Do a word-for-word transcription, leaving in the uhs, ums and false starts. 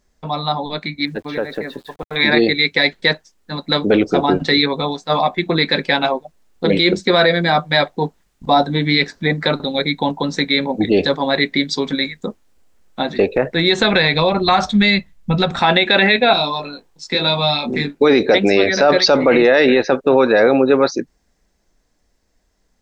संभालना होगा कि गेम अच्छा वगैरह अच्छा के अच्छा अच्छा। वगैरह जी। के लिए क्या क्या मतलब बिल्कुल सामान बिल्कुल। चाहिए होगा, वो सब आप ही को लेकर के आना होगा। और बिल्कुल। गेम्स के बारे में मैं आप मैं आपको बाद में भी एक्सप्लेन कर दूंगा कि कौन कौन से गेम होंगे जी। जब हमारी टीम सोच लेगी तो। हाँ जी। ठीक है। तो ये सब रहेगा, और लास्ट में मतलब खाने का रहेगा, और उसके अलावा फिर कोई दिक्कत ड्रिंक्स नहीं है, वगैरह सब सब करेंगे, यही बढ़िया सब है, रहेगा। ये सब तो हो जाएगा, मुझे बस